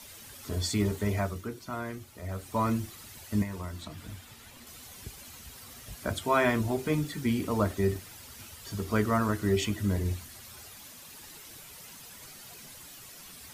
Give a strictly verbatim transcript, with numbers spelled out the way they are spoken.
to see that they have a good time, they have fun, and they learn something. That's why I'm hoping to be elected to the Playground and Recreation Committee